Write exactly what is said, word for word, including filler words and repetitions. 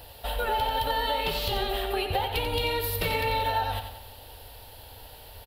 Revelation, we beckon you, Spirit of